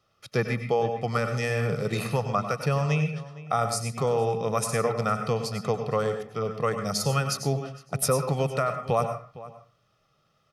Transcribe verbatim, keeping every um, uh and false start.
vtedy bol pomerne rýchlo hmatateľný a vznikol vlastne rok na to, vznikol projekt, projekt na Slovensku a celkovo tá plat,